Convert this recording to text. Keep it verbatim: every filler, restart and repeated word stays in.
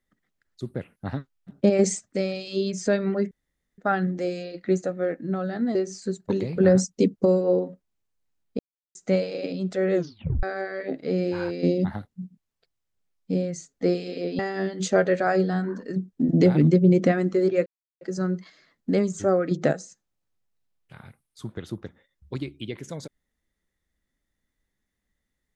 Súper. Ajá. Este, y soy muy fan de Christopher Nolan, de sus Ok. Ajá. películas tipo este, Interstellar, Ah, eh, ajá. este, Shutter Island, eh, de- Claro. definitivamente diría que son de mis Sí, favoritas. claro. Súper, súper. Oye, y ya que estamos